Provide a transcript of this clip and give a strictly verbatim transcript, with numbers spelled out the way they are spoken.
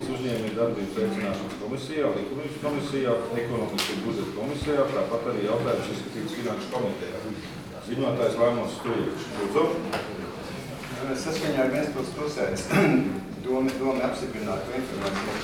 Uzņēmēju darbības veicināšanas komisijā, likumības komisijā, ekonomikas un budžeta komisijā, tāpat arī jautājums izskatīts finanšu komitejā. Ziņotājs Lēmons Stuļevičs. Lūdzu. Saskaņā ar Ventspils pilsētas doma apstiprināto informāciju